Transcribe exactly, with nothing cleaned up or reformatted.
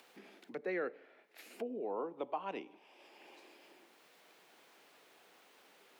but they are for the body.